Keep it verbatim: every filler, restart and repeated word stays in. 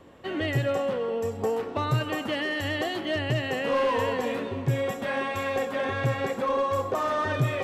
मेरो गोपाल जय जय गोविंद जय जय गोपाल